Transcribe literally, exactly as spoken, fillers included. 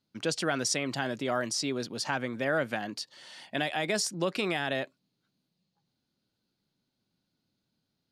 just around the same time that the R N C was was having their event. And I, I guess looking at it,